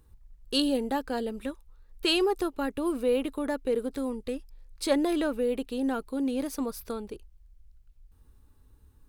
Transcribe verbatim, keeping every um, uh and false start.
ఈ ఎండాకాలంలో తేమతో పాటు వేడి కూడా పెరుగుతూ ఉంటే చెన్నైలో వేడికి నాకు నీరసమొస్తోంది.